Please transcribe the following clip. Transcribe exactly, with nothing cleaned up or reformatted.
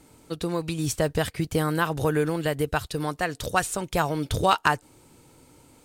Automobiliste a percuté un arbre le long de la départementale trois cent quarante-trois à